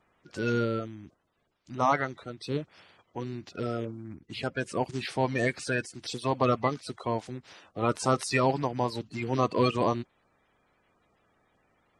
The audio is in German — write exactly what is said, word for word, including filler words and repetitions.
ähm, lagern könnte. Und ähm, ich habe jetzt auch nicht vor, mir extra jetzt einen Tresor bei der Bank zu kaufen, weil da zahlst du ja auch nochmal so die hundert Euro an